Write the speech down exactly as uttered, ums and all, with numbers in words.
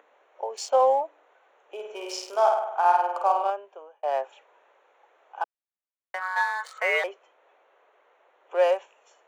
Also, it is not uncommon to have breath